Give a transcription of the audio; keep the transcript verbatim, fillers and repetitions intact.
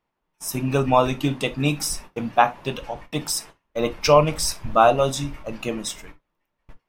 Single-molecule techniques impacted optics, electronics, biology, and chemistry.